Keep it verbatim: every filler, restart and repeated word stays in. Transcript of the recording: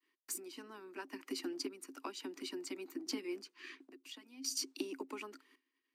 wzniesiono w latach tysiąc dziewięćset ósmym do tysiąc dziewięćset dziewiątego, by przenieść i uporządkować